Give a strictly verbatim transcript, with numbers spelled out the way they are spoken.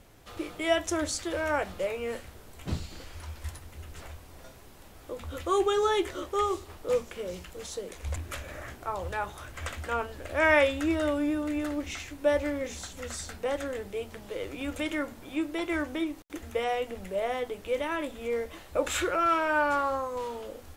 That's our star. Dang it. Oh, oh, my leg. Oh, okay. Let's see. Oh, no. No. Hey, you, you, you better, better, big, you better, you better, big bag of bad to get out of here. Oh,